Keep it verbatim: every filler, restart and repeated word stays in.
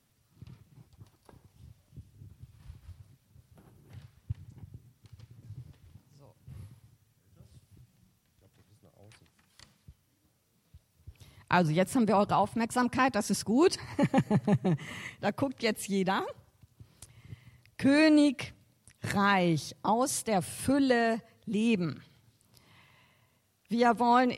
So. Also jetzt haben wir eure Aufmerksamkeit, das ist gut. Da guckt jetzt jeder. Königreich, aus der Fülle leben. Wir wollen